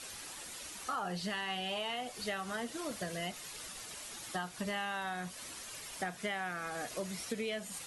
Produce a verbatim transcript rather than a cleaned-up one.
Ó, já é, já é uma ajuda, né? Dá pra, dá pra obstruir as